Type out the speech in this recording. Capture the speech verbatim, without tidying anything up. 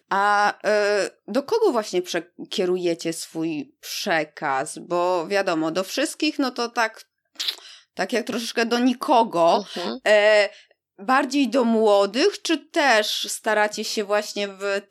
A y, do kogo właśnie kierujecie swój przekaz? Bo wiadomo, do wszystkich, no to tak, tak jak troszeczkę do nikogo. Mhm. E, bardziej do młodych, czy też staracie się właśnie w